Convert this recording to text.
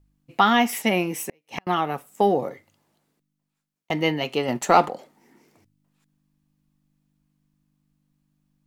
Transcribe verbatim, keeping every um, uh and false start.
buy things they cannot afford, and then they get in trouble.